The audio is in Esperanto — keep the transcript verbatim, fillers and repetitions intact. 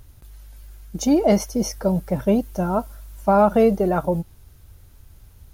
Ĝi estis konkerita fare de la romianoj.